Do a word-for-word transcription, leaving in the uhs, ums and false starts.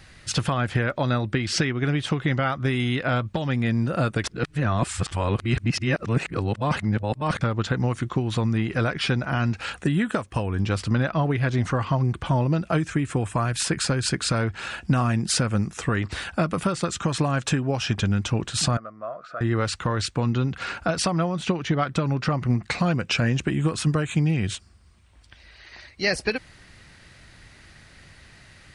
to five here on L B C. We're going to be talking about the uh, bombing in uh, the We'll take more of your calls on the election and the YouGov poll in just a minute. Are we heading for a hung parliament? oh three four five six oh six oh nine seven three. Uh, but first, let's cross live to Washington and talk to Simon Marks, our U S correspondent. Uh, Simon, I want to talk to you about Donald Trump and climate change, but you've got some breaking news. Yes, bit of